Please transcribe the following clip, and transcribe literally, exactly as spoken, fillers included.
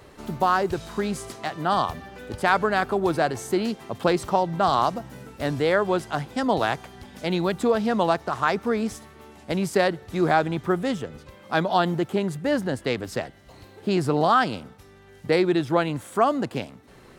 by the priests at Nob. The tabernacle was at a city, a place called Nob, and there was Ahimelech, and he went to Ahimelech, the high priest, and he said, do you have any provisions? I'm on the king's business, David said. He's lying. David is running from the king.